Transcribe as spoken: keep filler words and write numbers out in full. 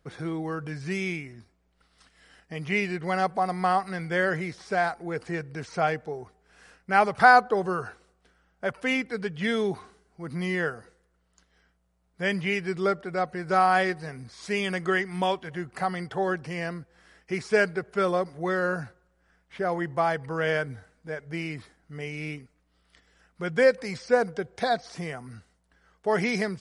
who were diseased. And Jesus went up on a mountain, and there he sat with his disciples. Now the Passover, a feast of the Jew, was near. Then Jesus lifted up his eyes, and seeing a great multitude coming towards him, he said to Philip, "Where shall we buy bread that these may eat?" But this he said to test him, for he himself